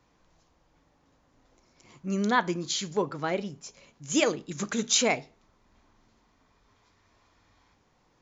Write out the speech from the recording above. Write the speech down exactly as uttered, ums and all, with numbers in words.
Не надо ничего говорить делай и выключай